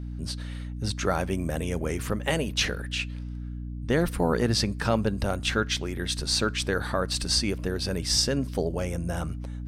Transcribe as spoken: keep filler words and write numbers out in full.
is driving many away from any church. Therefore, it is incumbent on church leaders to search their hearts to see if there is any sinful way in them